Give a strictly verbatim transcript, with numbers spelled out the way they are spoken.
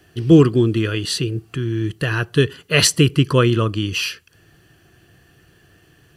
burgundiai szintű, tehát esztétikailag is.